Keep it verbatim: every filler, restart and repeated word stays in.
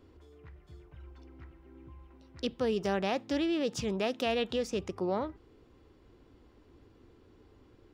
இப்போ இதோட துருவி வச்சுருந்த கேரட்டையும் சேர்த்துக்குவோம்.